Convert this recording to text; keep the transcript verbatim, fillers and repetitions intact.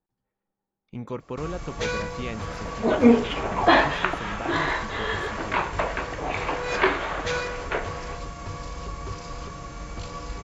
Incorporó la topografía en sus estimaciones para edificios en varios tipos de sitios.